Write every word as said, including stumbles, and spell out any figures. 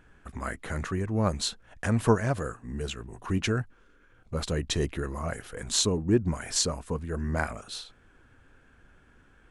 my country at once, and forever, miserable creature, lest I take your life, and so rid myself of your malice.